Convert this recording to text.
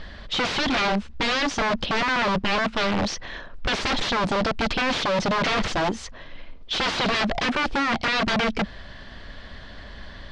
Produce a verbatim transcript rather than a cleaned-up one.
She should have bears or camel or bear furs, processions and deputations and addresses. She should have everything that everybody could